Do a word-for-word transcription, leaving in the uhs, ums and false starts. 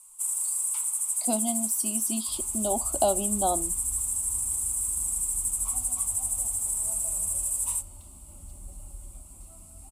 Können Sie sich noch erinnern?